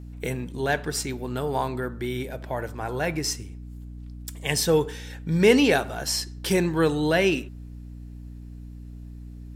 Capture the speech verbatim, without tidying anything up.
and leprosy will no longer be a part of my legacy. And so many of us can relate